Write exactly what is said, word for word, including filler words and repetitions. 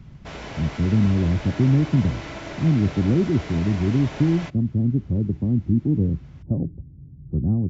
Until then, I lost up their merchandise. And with the labor shortage, it is true. Sometimes it's hard to find people to help. For now, it's